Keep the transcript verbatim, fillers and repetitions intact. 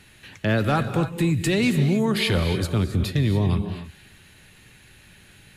Uh, that, but the Dave Moore show is going to continue on.